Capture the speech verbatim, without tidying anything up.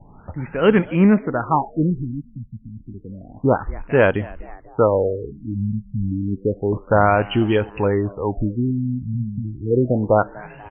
De er stadig den eneste, der har indhældet i Ja, det er de. Så i Juvia's Place, O P V, hvad er det den der?